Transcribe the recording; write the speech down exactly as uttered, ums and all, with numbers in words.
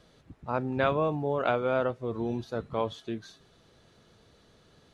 I am never more aware of a room's acoustics.